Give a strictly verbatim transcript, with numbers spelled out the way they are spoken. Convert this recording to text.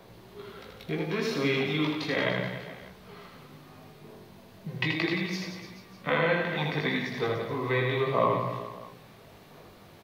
In this way you can decrease and increase the value of